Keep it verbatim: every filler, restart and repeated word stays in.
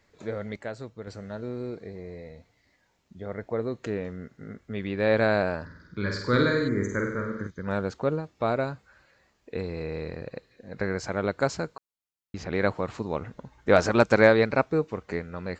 Digo, en mi caso personal, eh, yo recuerdo que m- mi vida era la escuela y estar esperando que se terminara la escuela para eh, regresar a la casa y salir a jugar fútbol, ¿no? Iba a hacer la tarea bien rápido porque no me